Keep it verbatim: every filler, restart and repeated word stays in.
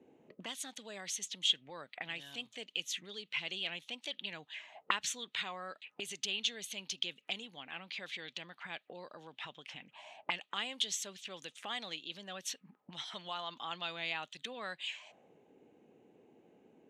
that's not the way our system should work. And I yeah. think that it's really petty. And I think that, you know, absolute power is a dangerous thing to give anyone. I don't care if you're a Democrat or a Republican. And I am just so thrilled that finally, even though it's while I'm on my way out the door,